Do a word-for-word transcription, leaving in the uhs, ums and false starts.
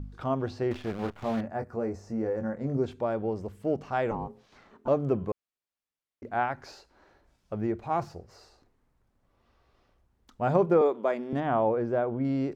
conversation we're calling Ecclesia. In our English Bible is the full title of the book, The Acts of the Apostles. My hope, though, by now is that we